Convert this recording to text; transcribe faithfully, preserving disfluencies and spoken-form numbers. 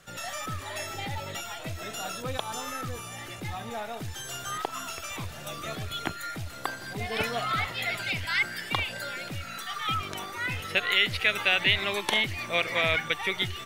साजू भाई आ रहा हूँ मैं, अभी आ रहा हूँ। सर एज क्या बता दें इन लोगों की और बच्चों की?